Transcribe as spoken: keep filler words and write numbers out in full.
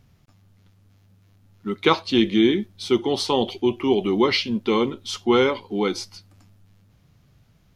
Le quartier gay se concentre autour de Washington Square West.